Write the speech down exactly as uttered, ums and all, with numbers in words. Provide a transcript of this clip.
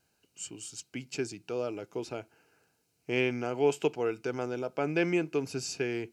sus speeches y toda la cosa en agosto por el tema de la pandemia. Entonces se